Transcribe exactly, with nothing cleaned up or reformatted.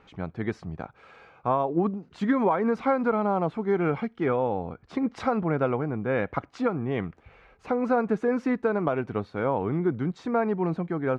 주시면 되겠습니다. 아, 오, 지금 와 있는 사연들 하나하나 소개를 할게요. 칭찬 보내달라고 했는데 박지연님, 상사한테 센스 있다는 말을 들었어요. 은근 눈치 많이 보는 성격이라